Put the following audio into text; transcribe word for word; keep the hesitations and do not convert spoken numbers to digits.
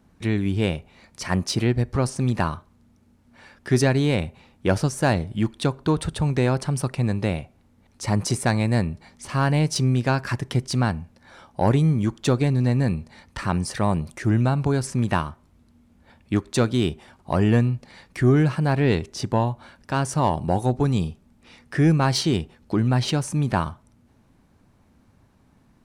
를 위해 잔치를 베풀었습니다. 그 자리에 여섯 살 육적도 초청되어 참석했는데 잔치상에는 사안의 진미가 가득했지만 어린 육적의 눈에는 탐스러운 귤만 보였습니다. 육적이 얼른 귤 하나를 집어 까서 먹어보니 그 맛이 꿀맛이었습니다.